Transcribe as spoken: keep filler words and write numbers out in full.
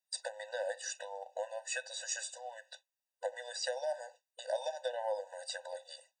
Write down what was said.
вспоминать, что он вообще-то существует по милости Аллаха, и Аллах даровал ему эти благие.